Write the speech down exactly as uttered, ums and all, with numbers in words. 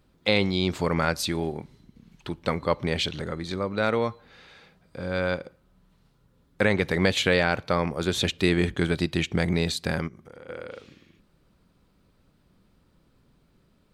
ennyi információ tudtam kapni esetleg a vízilabdáról. Rengeteg meccsre jártam, az összes tévés közvetítést megnéztem.